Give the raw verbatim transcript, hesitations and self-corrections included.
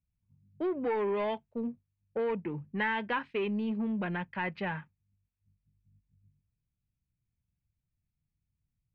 Ụgbọrọ ọkụ odo na-agafe n'ihu mgbanaka a.